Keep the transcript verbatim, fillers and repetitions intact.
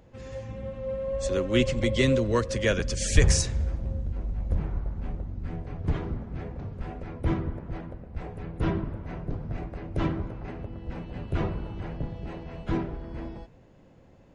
so that we can begin to work together to fix